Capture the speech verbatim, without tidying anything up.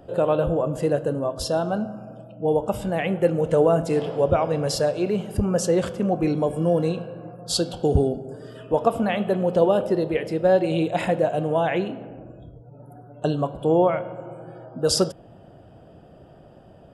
ذكر له أمثلة وأقساما، ووقفنا عند المتواتر وبعض مسائله، ثم سيختم بالمظنون صدقه. وقفنا عند المتواتر باعتباره أحد أنواع المقطوع بصدق